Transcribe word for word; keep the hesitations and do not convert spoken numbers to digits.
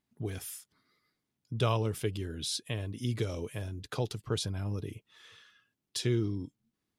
with dollar figures and ego and cult of personality to